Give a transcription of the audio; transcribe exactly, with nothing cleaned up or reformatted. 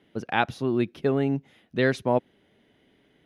was absolutely killing their small